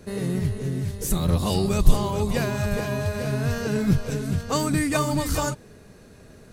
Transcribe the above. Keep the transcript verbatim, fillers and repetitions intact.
سرها و پایم اولیام خط